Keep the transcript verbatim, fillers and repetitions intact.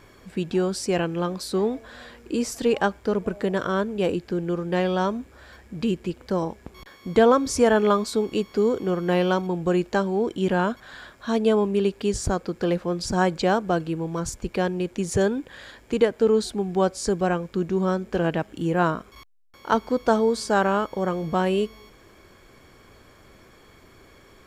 Video siaran langsung istri aktor berkenaan yaitu Nur Nailam di TikTok. Dalam siaran langsung itu, Nur Nailam memberitahu Ira hanya memiliki satu telepon saja bagi memastikan netizen tidak terus membuat sebarang tuduhan terhadap Ira. Aku tahu Sarah orang baik,